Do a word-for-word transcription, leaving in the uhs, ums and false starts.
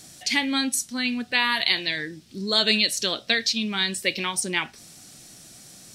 ten months playing with that, and they're loving it still at thirteen months. They can also now